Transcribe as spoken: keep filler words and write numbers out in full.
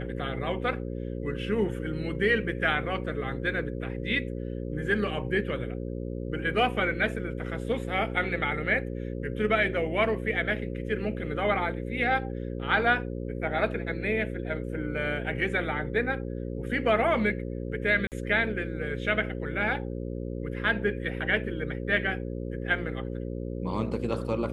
بتاع الراوتر ونشوف الموديل بتاع الراوتر اللي عندنا بالتحديد نزل له ابديت ولا لا. بالاضافه للناس اللي تخصصها امن معلومات بيبتدوا بقى يدوروا في اماكن كتير ممكن ندور على فيها على الثغرات الامنيه في في الاجهزه اللي عندنا، وفي برامج بتعمل سكان للشبكه كلها وتحدد الحاجات اللي محتاجه تتامن اكتر. ما هو انت كده اختار لك